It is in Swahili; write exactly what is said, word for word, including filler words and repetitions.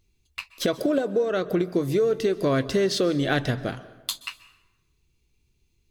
Chakula bora kuliko vyote kwa Wateso ni atapa.